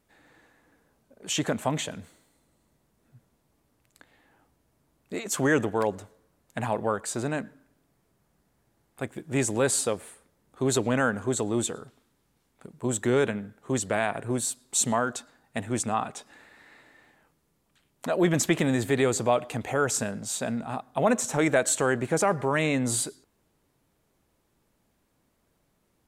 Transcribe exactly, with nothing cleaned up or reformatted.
she couldn't function. It's weird, the world and how it works, isn't it? Like these lists of who's a winner and who's a loser, who's good and who's bad, who's smart and who's not. Now, we've been speaking in these videos about comparisons, and I wanted to tell you that story because our brains